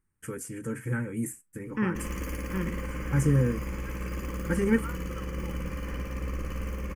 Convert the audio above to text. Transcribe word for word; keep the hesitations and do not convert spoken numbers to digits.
说其实都是非常有意思的一个话题。嗯，嗯而且而且因为